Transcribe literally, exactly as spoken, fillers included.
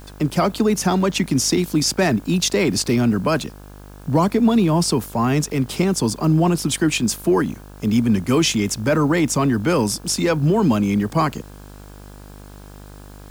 and calculates how much you can safely spend each day to stay under budget. Rocket Money also finds and cancels unwanted subscriptions for you and even negotiates better rates on your bills so you have more money in your pocket.